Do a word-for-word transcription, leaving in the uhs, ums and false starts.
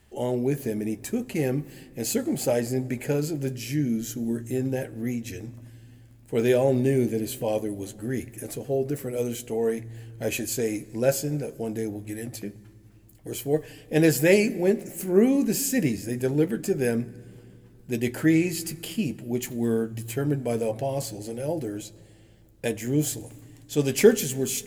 on with him, and he took him and circumcised him because of the Jews who were in that region, for they all knew that his father was Greek. That's a whole different other story, I should say, lesson that one day we'll get into. Verse four, and as they went through the cities, they delivered to them the decrees to keep, which were determined by the apostles and elders at Jerusalem. So the churches were